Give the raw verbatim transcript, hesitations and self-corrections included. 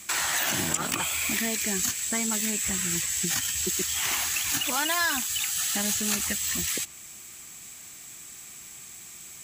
Mag-hi ka. Tayo mag-hi ka. Kuha na. Para sumikat ka.